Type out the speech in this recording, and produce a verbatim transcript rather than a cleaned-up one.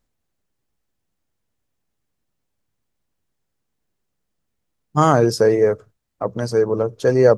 हाँ ये सही है, आपने सही बोला। चलिए